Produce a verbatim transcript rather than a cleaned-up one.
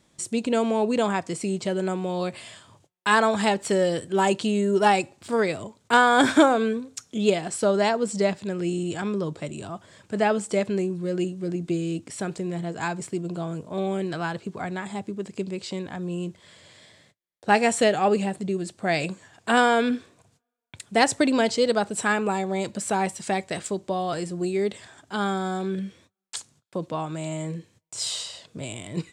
speak no more. We don't have to see each other no more. I don't have to like you, like, for real. Um, yeah, so that was definitely, I'm a little petty, y'all, but that was definitely really, really big. Something that has obviously been going on. A lot of people are not happy with the conviction. I mean, like I said, all we have to do is pray. Um, that's pretty much it about the timeline rant, besides the fact that football is weird. Um, football, man, man.